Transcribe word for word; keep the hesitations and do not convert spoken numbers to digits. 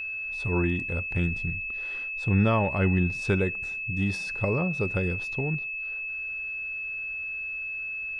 sorry, uh, painting. So now I will select this color that I have stored.